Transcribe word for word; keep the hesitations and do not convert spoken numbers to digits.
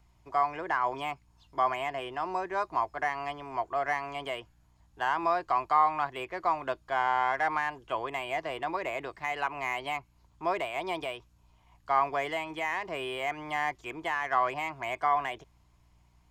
con lứa đầu nha. Bò mẹ thì nó mới rớt một cái răng, một đôi răng nha chị. Đã mới còn con thôi. Thì cái con đực uh, Raman trụi này á, thì nó mới đẻ được hai mươi lăm ngày nha. Mới đẻ nha chị. Còn quầy Lan giá thì em uh, kiểm tra rồi ha. Mẹ con này